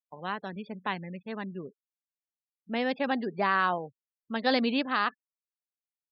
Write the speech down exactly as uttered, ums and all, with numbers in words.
บอกว่าตอนที่ฉันไปมันไม่ใช่วันหยุดไม่ไม่ใช่วันหยุดยาวมันก็เลยมีที่พัก